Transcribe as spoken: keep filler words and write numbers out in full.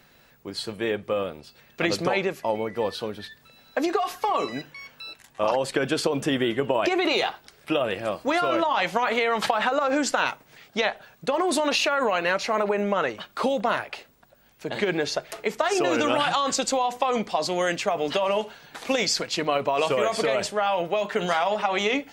with severe burns. But and it's made of... Oh, my God, someone just... Have you got a phone? Uh, Oscar, just on T V. Goodbye. Give it here. Bloody hell. We Sorry. are live right here on Fight. Hello, who's that? Yeah, Donald's on a show right now trying to win money. Call back. For goodness sake. If they Sorry, knew the man. right answer to our phone puzzle, we're in trouble. Donald, please switch your mobile off. Sorry, You're up sorry. against Raoul. Welcome, Raoul. How are you?